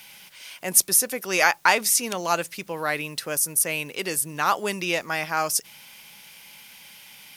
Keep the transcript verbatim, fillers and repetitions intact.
And specifically, I, I've seen a lot of people writing to us and saying, it is not windy at my house.